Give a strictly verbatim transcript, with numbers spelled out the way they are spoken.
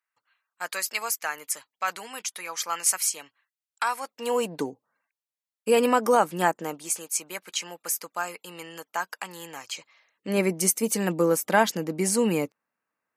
А то с него станется, подумает, что я ушла насовсем. А вот не уйду. Я не могла внятно объяснить себе, почему поступаю именно так, а не иначе. Мне ведь действительно было страшно до безумия.